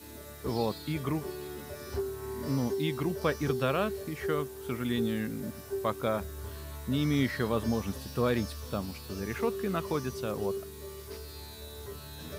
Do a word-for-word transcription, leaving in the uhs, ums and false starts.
Вот. И группа... Ну, и группа Ирдорат еще, к сожалению, пока не имеющая возможности творить, потому что за решеткой находится. Вот.